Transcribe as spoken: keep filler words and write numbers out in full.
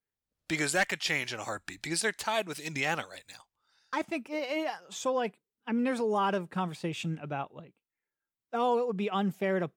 Because that could change in a heartbeat. Because they're tied with Indiana right now. I think, it, it, so like, I mean, there's a lot of conversation about like, oh, it would be unfair to